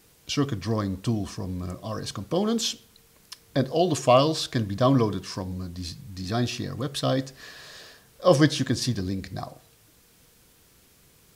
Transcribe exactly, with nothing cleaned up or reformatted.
circuit drawing tool from uh, R S Components. And all the files can be downloaded from uh, the DesignShare website, of which you can see the link now.